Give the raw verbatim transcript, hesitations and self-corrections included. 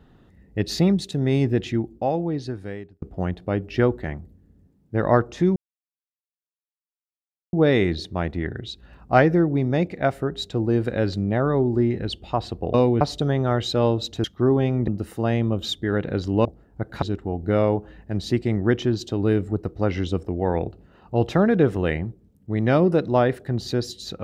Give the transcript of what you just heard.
It seems to me that you always evade the point by joking. There are two ways, my dears. Either we make efforts to live as narrowly as possible, accustoming ourselves to screwing the flame of spirit as low as it will go, and seeking riches to live with the pleasures of the world. Alternatively, we know that life consists of